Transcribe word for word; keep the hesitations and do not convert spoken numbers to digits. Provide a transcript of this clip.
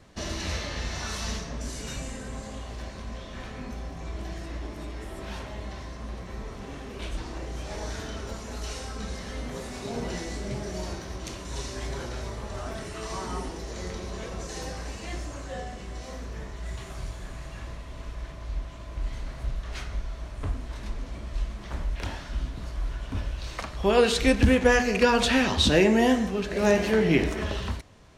Well, it's good to be back at God's house. Amen. We're glad you're here.